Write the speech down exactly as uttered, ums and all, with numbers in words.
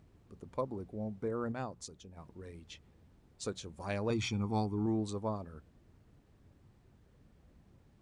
But the public won't bear him out such an outrage, such a violation of all the rules of honor.